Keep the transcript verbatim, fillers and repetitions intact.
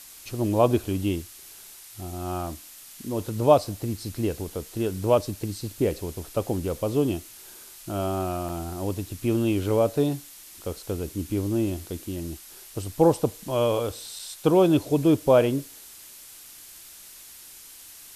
Что молодых людей, а, ну, это двадцать-тридцать лет, вот двадцать-тридцать пять, вот в таком диапазоне, а, вот эти пивные животы, как сказать, не пивные, какие они, просто, просто а, стройный худой парень,